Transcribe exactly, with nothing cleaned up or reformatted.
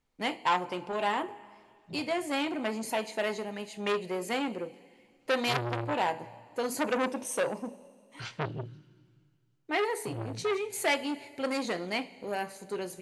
né? Alta temporada. E dezembro, mas a gente sai de férias geralmente meio de dezembro, também é alta temporada. Então não sobra muita opção. Mas assim, a gente, a gente segue planejando, né? As futuras